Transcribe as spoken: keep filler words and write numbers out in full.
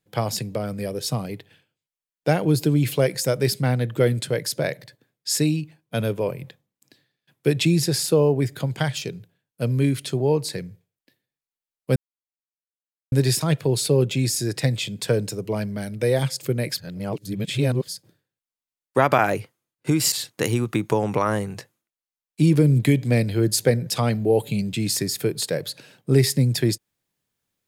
passing by on the other side. That was the reflex that this man had grown to expect: see and avoid. But Jesus saw with compassion and moved towards him. When the disciples saw Jesus' attention turned to the blind man, they asked for an explanation. Rabbi, who's that he would be born blind? Even good men who had spent time walking in Jesus' footsteps, listening to his